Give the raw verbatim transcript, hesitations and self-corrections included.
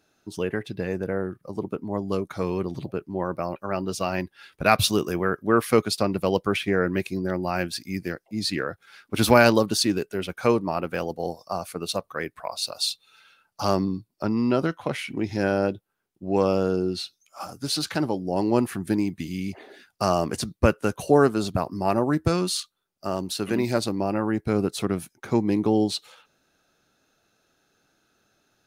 later today that are a little bit more low code, a little bit more about around design, but absolutely we're we're focused on developers here and making their lives either easier, which is why I love to see that there's a code mod available uh, for this upgrade process. Um, another question we had was, uh, this is kind of a long one from Vinny B. Um, it's but the core of it is about monorepos. Um, so Vinny has a monorepo that sort of commingles